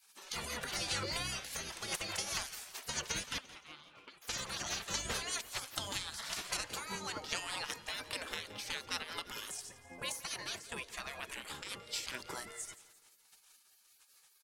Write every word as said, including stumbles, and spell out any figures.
We stand next to each other with our hot chocolates.